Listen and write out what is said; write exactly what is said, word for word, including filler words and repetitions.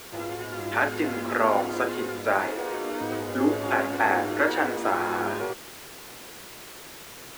ทัดจึงครองสถิตใจลุแปดแปดพระชันษา